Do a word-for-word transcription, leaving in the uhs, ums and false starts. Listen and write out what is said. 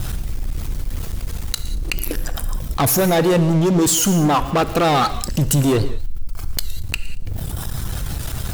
Afua ngadia ningi mesu mak batra titilie